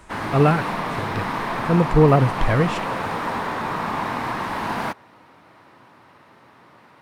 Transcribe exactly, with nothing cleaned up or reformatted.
Alack, said Dick, can the poor lad have perished?